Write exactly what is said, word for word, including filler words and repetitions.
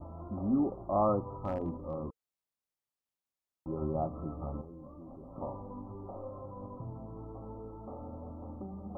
you are kind of your reaction time.